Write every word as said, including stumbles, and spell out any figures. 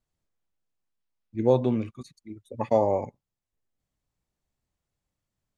دي برضه من القصص اللي بصراحة